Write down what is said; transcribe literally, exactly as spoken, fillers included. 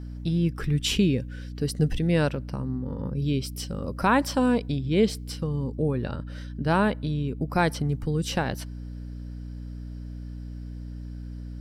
и ключи. То есть, например, там есть Катя и есть Оля, да, и у Кати не получается